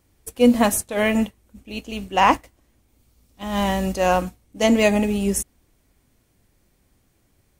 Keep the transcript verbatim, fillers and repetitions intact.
Skin has turned completely black, and um, then we are going to be using